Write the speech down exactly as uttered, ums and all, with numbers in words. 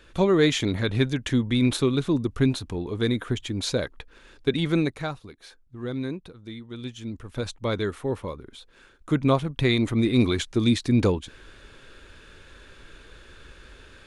Toleration had hitherto been so little the principle of any Christian sect that even the Catholics, the remnant of the religion professed by their forefathers, could not obtain from the English the least indulgence.